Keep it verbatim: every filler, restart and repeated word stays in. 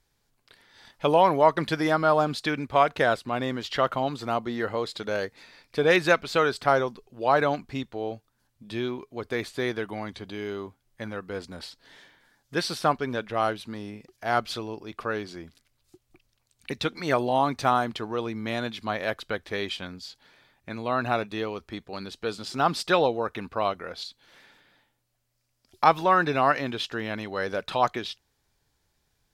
Hello and welcome to the M L M Student Podcast. My name is Chuck Holmes and I'll be your host today. Today's episode is titled, Why Don't People Do What They Say They're Going to Do in Their Business? This is something that drives me absolutely crazy. It took me a long time to really manage my expectations and learn how to deal with people in this business, and I'm still a work in progress. I've learned in our industry anyway that talk is